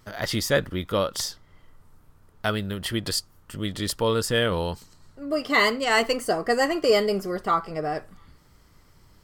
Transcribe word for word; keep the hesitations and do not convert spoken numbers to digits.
as you said, we got. I mean, should we just should we do spoilers here, or we can? Yeah, I think so, because I think the ending's worth talking about.